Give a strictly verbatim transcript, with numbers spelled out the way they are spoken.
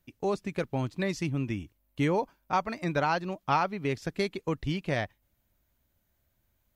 उस तिकर पहुँच नहीं सी हुंदी कि वह अपने इंदराज नूं आ भी वेख सके कि वह ठीक है।